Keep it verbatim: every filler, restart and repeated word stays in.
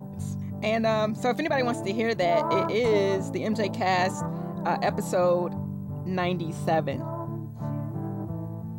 And um, so if anybody wants to hear that, it is the M J Cast uh, episode ninety-seven.